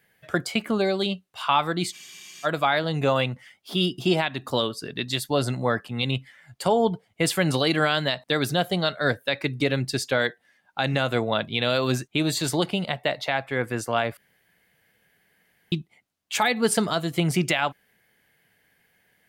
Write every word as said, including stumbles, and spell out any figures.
particularly poverty part of Ireland going, he he had to close it. It just wasn't working. And he told his friends later on that there was nothing on earth that could get him to start another one. You know, it was he was just looking at that chapter of his life. He tried with some other things. He dabbled.